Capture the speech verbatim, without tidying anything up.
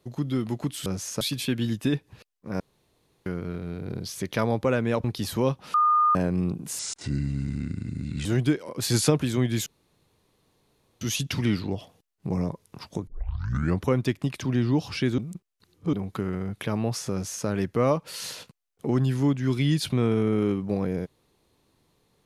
beaucoup de, beaucoup de soucis de fiabilité. Euh, euh, c'est clairement pas la meilleure pompe qui soit. Euh, c'est... Ils ont eu des... c'est simple, ils ont eu des soucis tous les jours. Voilà, je crois qu'il y a eu un problème technique tous les jours chez eux. Donc euh, clairement, ça, ça allait pas. Au niveau du rythme, euh, bon, euh,